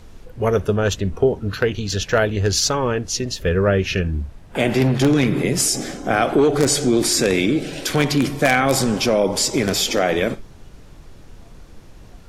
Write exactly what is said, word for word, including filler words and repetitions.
one of the most important treaties Australia has signed since Federation. And in doing this, uh, AUKUS will see twenty thousand jobs in Australia.